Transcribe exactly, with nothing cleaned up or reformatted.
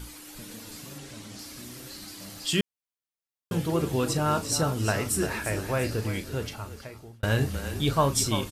更多的国家向来自海外的旅客敞开国门，一号起